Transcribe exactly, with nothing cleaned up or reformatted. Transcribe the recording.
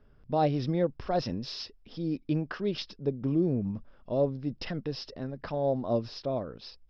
By his mere presence he increased the gloom of the tempest and the calm of stars.